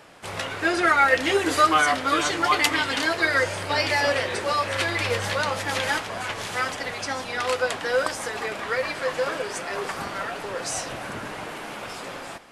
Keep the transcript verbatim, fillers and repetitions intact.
Those are our noon boats in motion. We're going to have another flight out at twelve thirty as well coming up. Ron's going to be telling you all about those, so get ready for those out on our course.